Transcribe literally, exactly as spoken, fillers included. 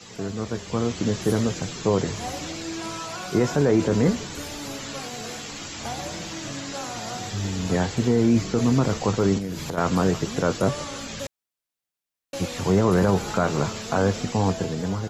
pero no recuerdo quiénes eran los actores. ¿Ella sale ahí también? Ya sí le he visto, no me recuerdo bien el trama de qué trata. Y que voy a volver a buscarla, a ver si cuando terminemos de